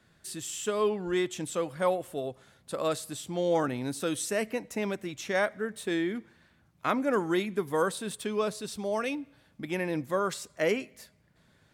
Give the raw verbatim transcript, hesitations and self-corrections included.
This is so rich and so helpful to us this morning. And so Second Timothy chapter two, I'm going to read the verses to us this morning, beginning in verse eight.